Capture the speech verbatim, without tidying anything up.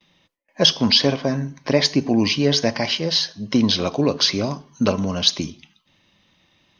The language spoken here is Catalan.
Es conserven tres tipologies de caixes dins la col·lecció del monestir.